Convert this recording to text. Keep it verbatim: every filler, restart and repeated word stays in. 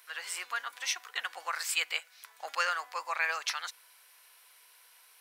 Pero es decir, bueno, pero yo ¿por qué no puedo correr siete? O puedo no puedo correr ocho, no sé.